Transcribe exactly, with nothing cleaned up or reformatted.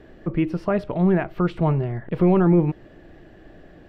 a pizza slice, but only that first one there. If we want to remove